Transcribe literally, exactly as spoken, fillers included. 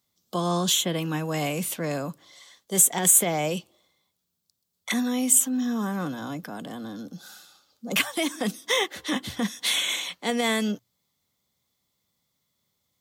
bullshitting my way through this essay. And I somehow, I don't know, I got in and I got in. And then